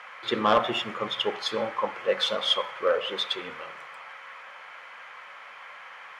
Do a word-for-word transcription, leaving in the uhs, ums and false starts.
systematischen Konstruktion komplexer Softwaresysteme.